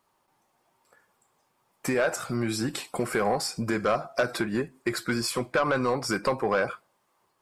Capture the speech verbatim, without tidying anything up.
Théâtre, musique, conférences, débats, ateliers, expositions permanentes et temporaires.